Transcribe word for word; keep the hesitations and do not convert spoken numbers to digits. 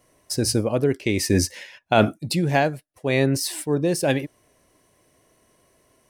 of other cases. Um, do you have plans for this? I mean,